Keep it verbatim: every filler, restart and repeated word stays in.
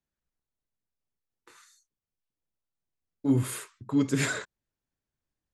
Uff, gute,